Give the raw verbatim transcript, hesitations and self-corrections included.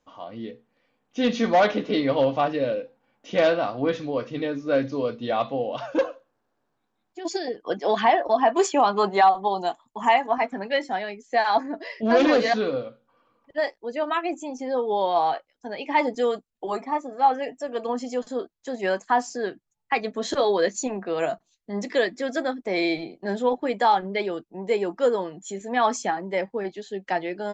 行业。进去 marketing 以后发现，天哪，为什么我天天都在做 Diablo 啊？就是我我还我还不喜欢做 Diablo 呢，我还我还可能更喜欢用 Excel。我也是。那我觉得 marketing 其实我可能一开始就我一开始知道这这个东西就是就觉得它是它已经不适合我的性格了。你这个就真的得能说会道，你得有你得有各种奇思妙想，你得会就是感觉跟